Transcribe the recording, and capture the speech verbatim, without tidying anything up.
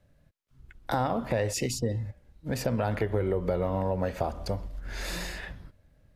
Ah, ok, sì, sì. Mi sembra anche quello bello, non l'ho mai fatto.